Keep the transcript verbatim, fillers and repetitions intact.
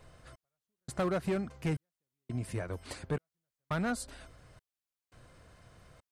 Restauración que ya se había iniciado. Pero hace unas semanas